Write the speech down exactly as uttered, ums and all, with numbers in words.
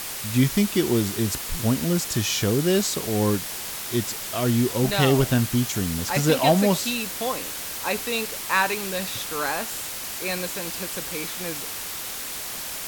Do you think it was it's pointless to show this, or it's are you okay no. with them featuring this? Because it almost it's a key point. I think adding the stress and this anticipation is